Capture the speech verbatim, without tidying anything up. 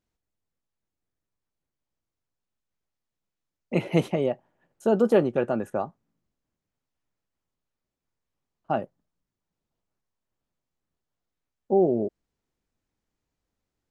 いやいやいや、それはどちらに行かれたんですか？はい。おお。